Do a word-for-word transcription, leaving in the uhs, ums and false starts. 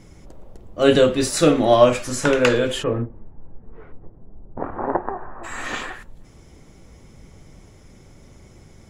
Alter, bis zum Arsch, das hört er jetzt schon.